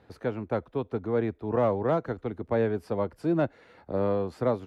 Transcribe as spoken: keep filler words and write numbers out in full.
Скажем так, кто-то говорит «ура, ура», как только появится вакцина, сразу